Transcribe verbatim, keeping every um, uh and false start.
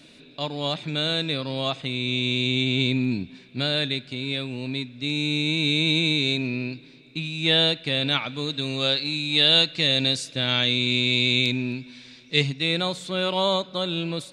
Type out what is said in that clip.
الرحمن الرحيم مالك يوم الدين إياك نعبد وإياك نستعين اهدنا الصراط المستقيم